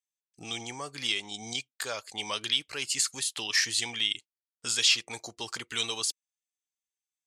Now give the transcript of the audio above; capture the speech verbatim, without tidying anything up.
Но не могли они, никак не могли пройти сквозь толщу земли. Защитный купол крепленного